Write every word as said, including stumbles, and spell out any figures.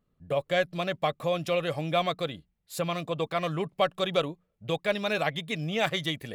ଡକାୟତମାନେ ପାଖ ଅଞ୍ଚଳରେ ହଙ୍ଗାମା କରି ସେମାନଙ୍କ ଦୋକାନ ଲୁଟ୍‌ପାଟ କରିବାରୁ ଦୋକାନୀମାନେ ରାଗିକି ନିଆଁ ହେଇଯାଇଥିଲେ।